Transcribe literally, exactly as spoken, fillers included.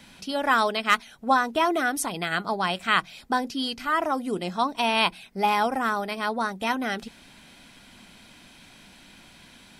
ที่เรานะคะวางแก้วน้ำใส่น้ำเอาไว้ค่ะบางทีถ้าเราอยู่ในห้องแอร์แล้วเรานะคะวางแก้วน้ำที่